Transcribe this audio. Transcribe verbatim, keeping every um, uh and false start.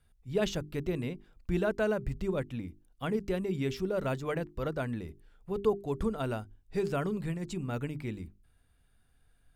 या शक्यतेने पिलाताला भीती वाटली आणि त्याने येशूला राजवाड्यात परत आणले व तो कोठून आला हे जाणून घेण्याची मागणी केली.